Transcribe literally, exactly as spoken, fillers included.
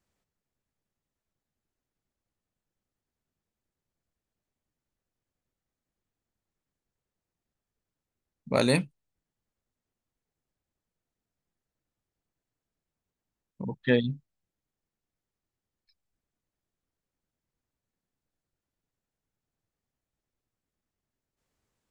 Vale, ok.